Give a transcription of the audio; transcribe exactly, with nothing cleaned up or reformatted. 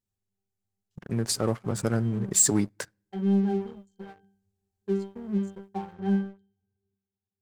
نفسي اروح مثلا السويد.